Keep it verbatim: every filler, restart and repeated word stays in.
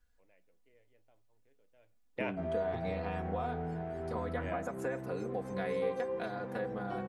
Trà nghe ham quá. Thôi chắc phải sắp xếp thử một ngày, chắc uh, thêm uh,